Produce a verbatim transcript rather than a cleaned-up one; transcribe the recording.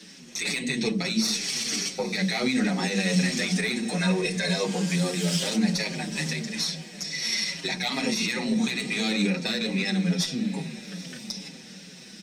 de gente de todo el país, porque acá vino la madera de treinta y tres con árboles talados por Privado de Libertad, una chacra en treinta y tres. Las cámaras hicieron Mujeres Privadas de Libertad de la unidad número cinco.